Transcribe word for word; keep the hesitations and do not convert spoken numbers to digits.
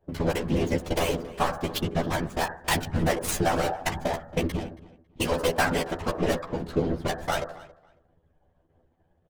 To what it uses today's faster, cheaper mindset and to promote slower, better thinking. He also founded the popular Cool Tools website.